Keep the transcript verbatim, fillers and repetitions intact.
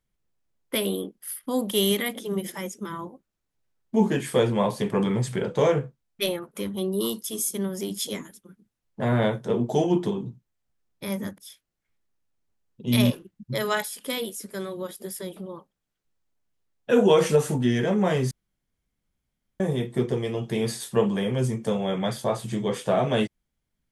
Tem fogueira que me faz mal. Por que te faz mal sem problema respiratório? Tenho, tenho rinite, sinusite e asma. Ah, tá, o combo todo. Exato. E É, eu acho que é isso que eu não gosto do São João. eu gosto da fogueira, mas é porque eu também não tenho esses problemas, então é mais fácil de gostar, mas